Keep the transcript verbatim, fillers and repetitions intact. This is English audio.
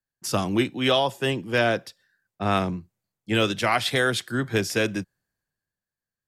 song. We we all think that, um, you know, the Josh Harris group has said that